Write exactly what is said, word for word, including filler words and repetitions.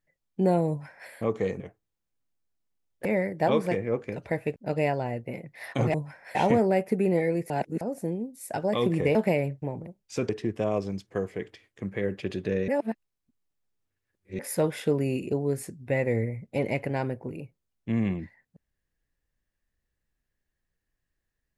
No, Okay. there. That was like Okay. a Okay. perfect. Okay, I lied then. Okay, I would like to be in the early two thousands. I would like to be there. Okay. Okay, moment. So the two thousands perfect compared to today. Yeah, socially, it was better and economically. Mm.